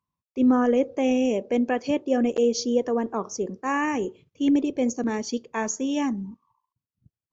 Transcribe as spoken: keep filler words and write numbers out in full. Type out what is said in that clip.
ติมอร์เลสเตเป็นประเทศเดียวในเอเชียตะวันออกเฉียงใต้ที่ไม่ได้เป็นสมาชิกอาเซียน